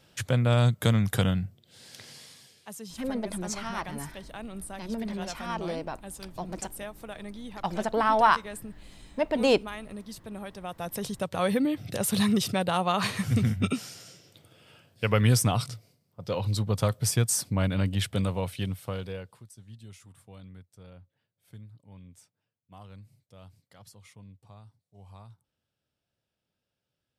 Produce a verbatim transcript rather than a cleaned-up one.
Spender gönnen können. Also ich fange jetzt einfach mal ganz frech an und sage, ich bin gerade bei neun. Also ich bin gerade sehr voller Energie, habe gerade gut gegessen. Und mein Energiespender heute war tatsächlich der blaue Himmel, der so lange nicht mehr da war. Ja, bei mir ist eine acht. Hatte auch einen super Tag bis jetzt. Mein Energiespender war auf jeden Fall der kurze Videoshoot vorhin mit äh, Finn und Maren. Da gab es auch schon ein paar Oha